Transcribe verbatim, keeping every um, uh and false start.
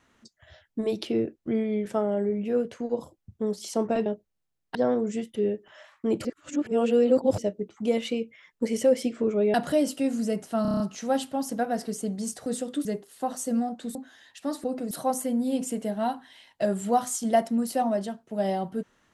mais que le, enfin, le lieu autour, on s'y sent pas bien, bien ou juste euh, on est très chaud et en jouer le cours, ça peut tout gâcher. Donc c'est ça aussi qu'il faut que je regarde. Après, est-ce que vous êtes, enfin, tu vois, je pense que c'est pas parce que c'est bistrot surtout, vous êtes forcément tous. Je pense qu'il faut que vous vous renseigniez, et cetera. Euh, voir si l'atmosphère, on va dire, pourrait un peu